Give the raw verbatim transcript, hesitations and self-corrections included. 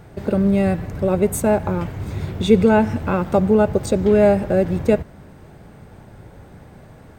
Kromě lavice a židle a tabule potřebuje dítě